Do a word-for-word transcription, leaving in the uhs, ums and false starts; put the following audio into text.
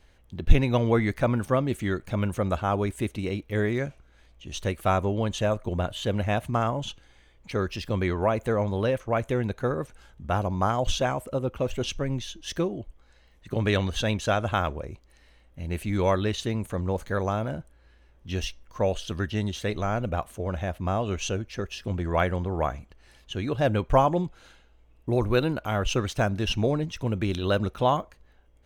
Depending on where you're coming from, if you're coming from the Highway fifty-eight area, just take five oh one south, go about seven and a half miles. Church is going to be right there on the left, right there in the curve, about a mile south of the Cluster Springs School. It's going to be on the same side of the highway. And if you are listening from North Carolina, just cross the Virginia state line about four and a half miles or so. Church is going to be right on the right. So you'll have no problem. Lord willing, our service time this morning is going to be at eleven o'clock.